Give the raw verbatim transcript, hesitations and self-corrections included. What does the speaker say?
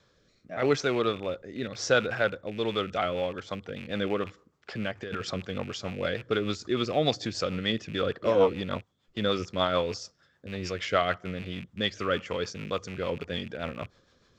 No. I wish they would have, you know, said had a little bit of dialogue or something, and they would have connected or something over some way. But it was it was almost too sudden to me to be like, oh, yeah. you know, he knows it's Miles, and then he's like shocked, and then he makes the right choice and lets him go. But then he, I don't know.